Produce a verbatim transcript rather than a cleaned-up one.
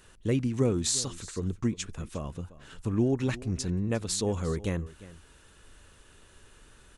Lady Rose suffered from the breach with her father, for Lord Lackington never saw her again.